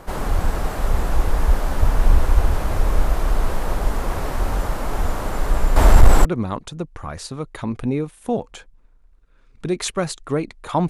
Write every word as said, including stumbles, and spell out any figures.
Would amount to the price of a company of foot, but expressed great confidence